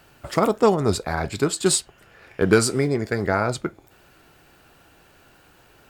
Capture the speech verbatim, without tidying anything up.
Try to throw in those adjectives. Just, it doesn't mean anything, guys, but